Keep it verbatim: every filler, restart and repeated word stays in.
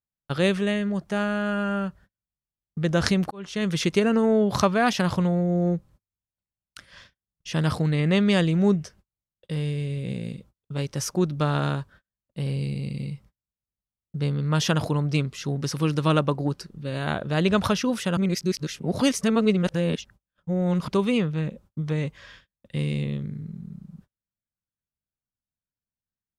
ערב להם אותה בדרכים כלשהם, ושתהיה לנו חוויה שאנחנו, שאנחנו נהנה מהלימוד אה, וההתעסקות ב, אה, במה שאנחנו לומדים, שהוא בסופו של דבר לבגרות. והיה, והיה לי גם חשוב שאנחנו אוכל סתם מגמידים לתש, אנחנו טובים, ו... ו אה,